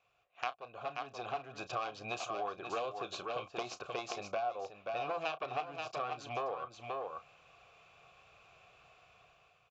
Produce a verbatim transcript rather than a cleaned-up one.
happened hundreds and hundreds of times in this war that relatives have come face to face in battle, and it'll happen hundreds of times more.